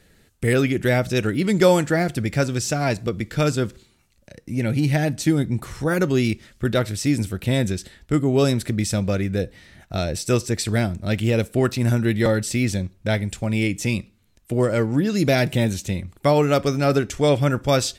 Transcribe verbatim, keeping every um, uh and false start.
barely get drafted or even go undrafted because of his size, but because of, you know, he had two incredibly productive seasons for Kansas. Pooka Williams could be somebody that uh, still sticks around. Like, he had a fourteen hundred yard season back in twenty eighteen for a really bad Kansas team. Followed it up with another twelve hundred plus